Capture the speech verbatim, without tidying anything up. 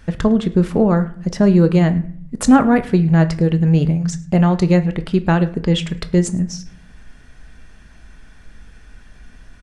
I've told you before, I tell you again, it's not right for you not to go to the meetings and altogether to keep out of the district business.